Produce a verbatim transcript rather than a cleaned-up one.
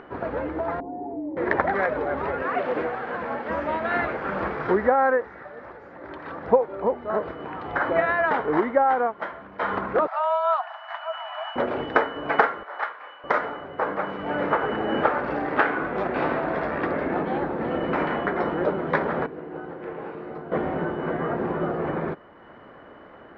We got it. Oh, oh, oh. We got her.